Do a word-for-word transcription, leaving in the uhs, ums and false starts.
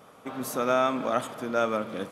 Aleyküm selam ve rahmetullahi ve berekatuhu.